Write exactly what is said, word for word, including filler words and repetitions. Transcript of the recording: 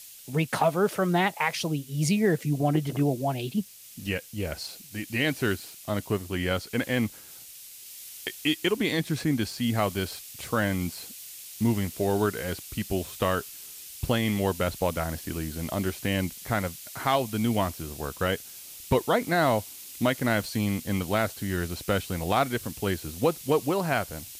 recover from that actually easier if you wanted to do a one eighty? Yeah, yes. The the answer is unequivocally yes. And and it, it'll be interesting to see how this trends moving forward as people start playing more best ball dynasty leagues and understand kind of how the nuances work, right? But right now, Mike and I have seen in the last two years, especially in a lot of different places, what what will happen